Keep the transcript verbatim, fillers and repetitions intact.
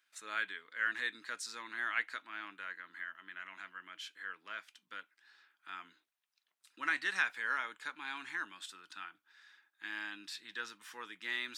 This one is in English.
So that I do. Aaron Hayden cuts his own hair. I cut my own daggum hair. I mean, I don't have very much hair left, but um, when I did have hair, I would cut my own hair most of the time. And he does it before the games.